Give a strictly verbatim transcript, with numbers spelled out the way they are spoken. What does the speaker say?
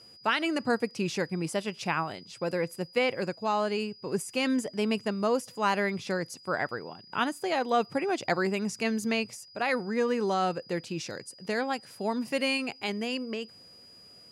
Finding the perfect t-shirt can be such a challenge, whether it's the fit or the quality, but with Skims, they make the most flattering shirts for everyone. Honestly, I love pretty much everything Skims makes, but I really love their t-shirts. They're like form-fitting and they make